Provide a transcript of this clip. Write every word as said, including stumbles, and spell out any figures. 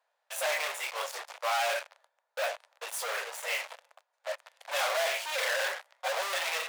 seconds equals fifty-five, but it's sort of the same. Now right here, I wanted to get